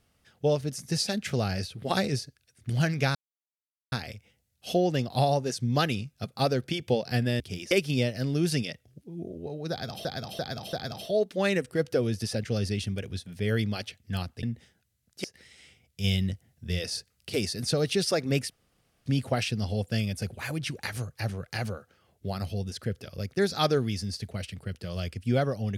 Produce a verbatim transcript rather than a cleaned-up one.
Well, if it's decentralized, why is one guy holding all this money of other people and then taking it and losing it? The whole point of crypto is decentralization, but it was very much not the in this case. And so it just like makes me question the whole thing. It's like, why would you ever, ever, ever want to hold this crypto? Like there's other reasons to question crypto. Like if you ever owned a